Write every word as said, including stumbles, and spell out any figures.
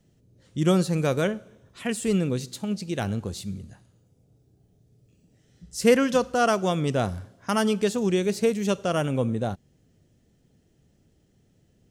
이런 생각을 할 수 있는 것이 청직이라는 것입니다. 세를 졌다라고 합니다. 하나님께서 우리에게 세 주셨다라는 겁니다.